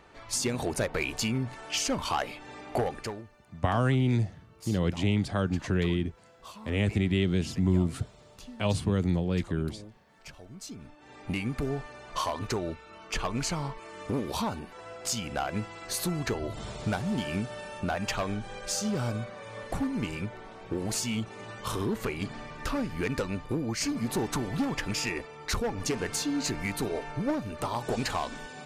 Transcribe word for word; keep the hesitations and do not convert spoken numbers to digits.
先后在北京、上海、广州。Barring, you know, a James Harden trade and Anthony Davis move elsewhere than the Lakers. 重庆、宁波、杭州、长沙、武汉、济南、苏州、南宁、南昌、西安、昆明、无锡、合肥、太原等五十余座主要城市，创建了七十余座万达广场。